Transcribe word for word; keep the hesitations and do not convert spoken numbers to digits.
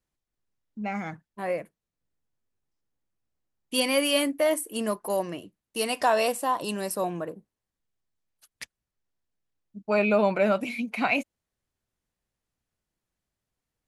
Ajá. A ver. Tiene dientes y no come. Tiene cabeza y no es hombre. Pues los hombres no tienen cabeza.